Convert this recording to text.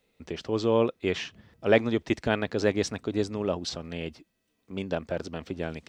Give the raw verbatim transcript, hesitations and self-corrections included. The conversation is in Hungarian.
döntést hozol, és a legnagyobb titka ennek az egésznek, hogy ez nulla huszonnégy, minden percben figyelni